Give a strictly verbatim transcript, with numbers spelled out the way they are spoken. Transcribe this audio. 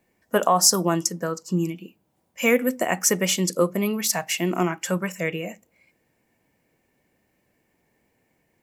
but also one to build community. Paired with the exhibition's opening reception on October thirtieth,